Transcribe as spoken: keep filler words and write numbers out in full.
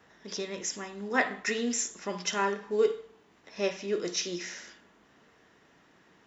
Okay, next mine. What dreams from childhood have you achieved?